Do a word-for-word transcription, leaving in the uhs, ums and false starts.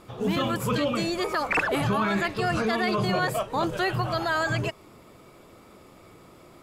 名物と言っていいでしょう。え、甘酒をいただいています。本当にここの甘酒